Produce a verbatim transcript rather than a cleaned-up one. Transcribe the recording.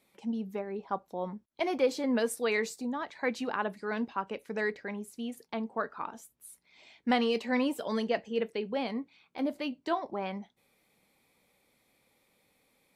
can be very helpful. In addition, most lawyers do not charge you out of your own pocket for their attorney's fees and court costs. Many attorneys only get paid if they win, and if they don't win,